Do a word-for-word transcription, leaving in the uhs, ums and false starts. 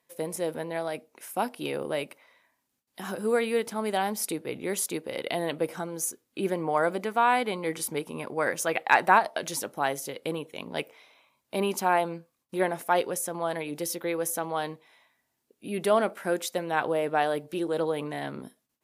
offensive, and they're like, fuck you. Like, who are you to tell me that I'm stupid? You're stupid. And it becomes even more of a divide, and you're just making it worse. Like, I, that just applies to anything. Like, anytime you're in a fight with someone or you disagree with someone, you don't approach them that way by, like, belittling them